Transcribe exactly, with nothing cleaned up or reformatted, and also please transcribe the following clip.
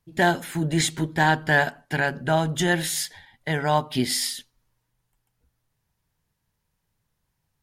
La partita fu disputata tra Dodgers e Rockies.